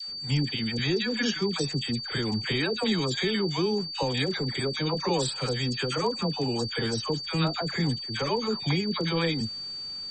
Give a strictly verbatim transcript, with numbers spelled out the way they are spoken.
Дмитрий Медведев решил посетить Крым. При этом его целью был вполне конкретный вопрос – развитие дорог на полуострове. Собственно, о крымских дорогах мы и поговорим.